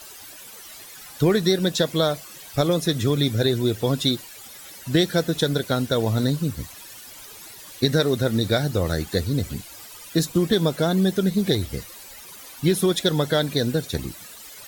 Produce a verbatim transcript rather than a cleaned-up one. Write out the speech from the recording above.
थोड़ी देर में चपला फलों से झोली भरे हुए पहुंची। देखा तो चंद्रकांता वहां नहीं है। इधर उधर निगाह दौड़ाई, कहीं नहीं। इस टूटे मकान में तो नहीं गई है, ये सोचकर मकान के अंदर चली।